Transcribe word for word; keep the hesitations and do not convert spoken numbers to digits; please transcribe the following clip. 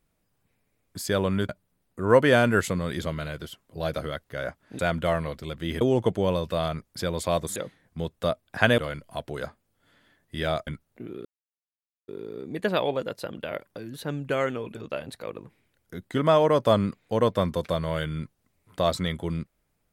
Siellä on nyt Robbie Anderson on iso menetys, laitahyökkääjä. Sam Darnoldille vihdoin ulkopuoleltaan siellä on saatu, Joo. mutta hänen on apuja. Ja mitä sä oletat Sam, Dar- Sam Darnoldilta ensi kaudella? Kyllä mä odotan, odotan tota noin taas niin kuin